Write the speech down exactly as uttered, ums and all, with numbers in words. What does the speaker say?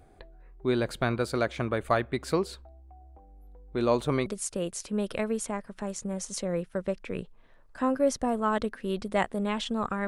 We'll expand the selection by five pixels. We'll also make United States to make every sacrifice necessary for victory. Congress by law decreed that the National Army